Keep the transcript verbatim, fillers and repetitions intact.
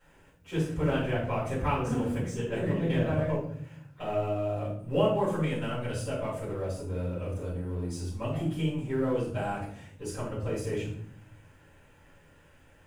Just put on Jackbox. I promise it'll fix it. Yeah. Uh, one more for me, and then I'm going to step out for the rest of the of the new releases. Monkey King Hero is back. Is coming to PlayStation.